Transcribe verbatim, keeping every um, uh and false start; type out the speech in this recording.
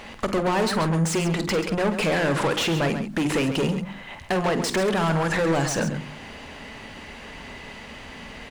But the wise woman seemed to take no care of what she might be thinking, and went straight on with her lesson.